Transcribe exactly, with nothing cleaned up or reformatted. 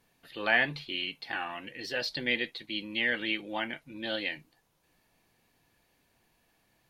Atlante town is estimated to be nearly one million.